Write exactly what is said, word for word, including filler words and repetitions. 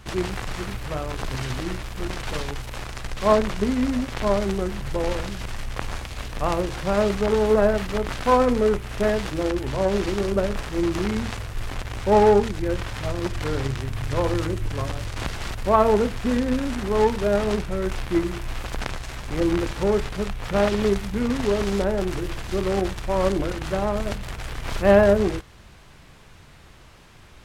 Instant cloud from an eastern coast. On me, farmer's boy, I'll have the lad that farmer's shed no longer left in me. Oh, yes, I'll hear his daughter reply, while the tears roll down her cheek. In the course of time we do a man, this good old farmer died, and